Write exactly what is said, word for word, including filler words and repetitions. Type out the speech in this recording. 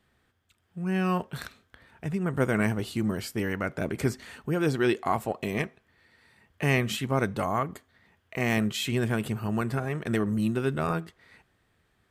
Well, I think my brother and I have a humorous theory about that because we have this really awful aunt and she bought a dog and she and the family came home one time and they were mean to the dog